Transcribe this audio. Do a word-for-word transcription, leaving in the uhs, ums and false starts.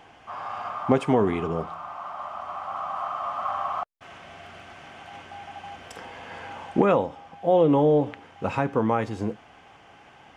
much more readable. Well, all in all, the Hypermite is an